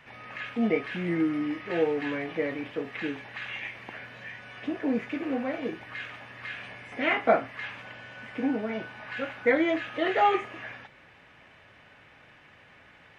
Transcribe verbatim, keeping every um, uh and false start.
Isn't that cute? Oh my god, he's so cute. Kinko, he's getting away. Snap him. He's getting away. Look, there he is. There he goes.